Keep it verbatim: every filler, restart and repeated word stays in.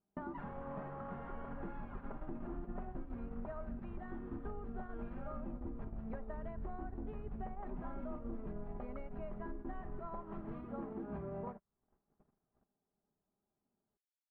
Que olvidan sus amigos, yo estaré por ti pensando, tienes que cantar conmigo.